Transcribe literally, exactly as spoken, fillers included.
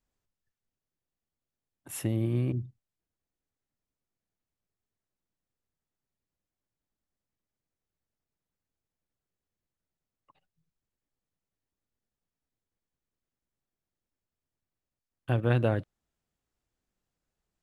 Sim, é verdade.